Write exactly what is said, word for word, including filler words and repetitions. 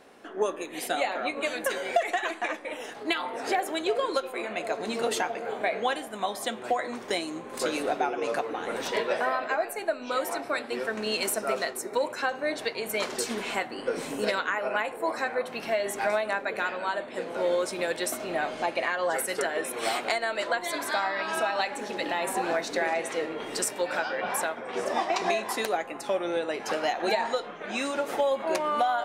We'll give you some. Yeah, girl. You can give them to me. Now, Jazz, when you go look for your makeup, when you go shopping, right. what is the most important thing to you about a makeup line? Um, I would say the most important thing for me is something that's full coverage but isn't too heavy. You know, I like full coverage because growing up I got a lot of pimples, you know, just, you know, like an adolescent does. And um, it left some scarring, so I like to keep it nice and moisturized and just full covered. So me too, I can totally relate to that. When yeah. you look beautiful, good luck.